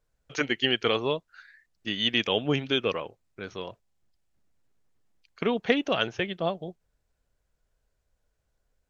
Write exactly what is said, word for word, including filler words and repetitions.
같은 느낌이 들어서 이제 일이 너무 힘들더라고. 그래서 그리고 페이도 안 세기도 하고.